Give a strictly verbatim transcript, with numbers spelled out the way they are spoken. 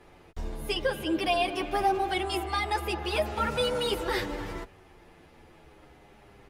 Sigo sin creer que pueda mover mis manos y pies por mí misma.